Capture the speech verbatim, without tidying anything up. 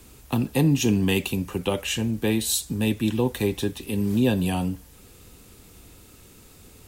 An engine-making production base may be located in Mianyang.